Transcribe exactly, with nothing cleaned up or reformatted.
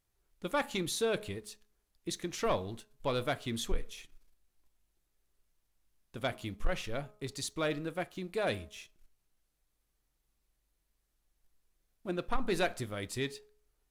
The vacuum circuit is controlled by the vacuum switch. The vacuum pressure is displayed in the vacuum gauge. When the pump is activated,